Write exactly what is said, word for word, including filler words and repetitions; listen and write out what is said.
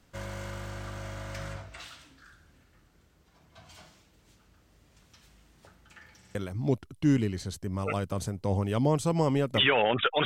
Mutta tyylillisesti mä laitan sen tohon. Ja mä oon samaa mieltä. Joo, on se, on